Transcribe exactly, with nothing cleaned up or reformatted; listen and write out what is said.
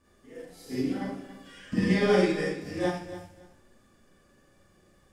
Tenía, tenía la identidad